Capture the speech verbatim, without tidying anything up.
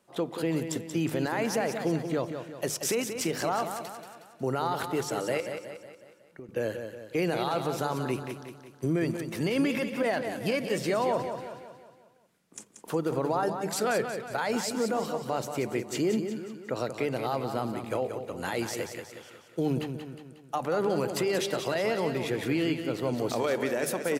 zur Initiative Nein sagen, kommt ja ein Gesetz in Kraft, wonach die Salä durch die Generalversammlung müssen genehmigt werden, jedes Jahr. Von der Verwaltungsrat weiss man doch, was die beziehen, durch eine Generalversammlung Ja oder Nein sagen. Und, aber das muss man zuerst erklären und ist ja schwierig, dass man muss. Aber bei der S V P